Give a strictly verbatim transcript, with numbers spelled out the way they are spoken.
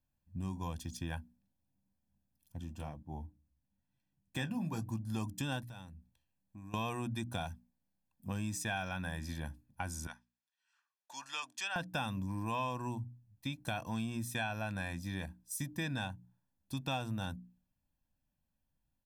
n'oge ọchịchị ya? Ajụjụ abụọ. Kedu mgbe Goodluck Jonathan rụrụ ọrụ dịka onyeisi ala Naịjirịa? Azịza. Goodluck Jonathan rụrụ ọrụ dịka onyeisi ala Naịjirịa site na two thousand